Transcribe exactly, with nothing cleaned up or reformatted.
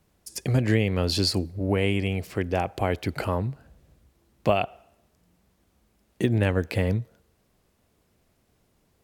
In my dream, I was just waiting for that part to come, but it never came.